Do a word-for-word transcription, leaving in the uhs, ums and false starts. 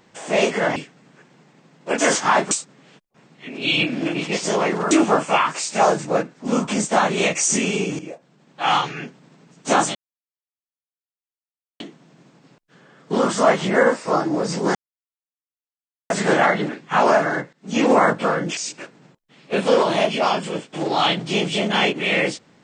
Faker. But just hypers. And even when he gets away with Super Fox does what Lucas dot E X E, um, doesn't. Looks like your fun was lit. That's a good argument. However, you are burned. If Little Hedgehogs with blood gives you nightmares,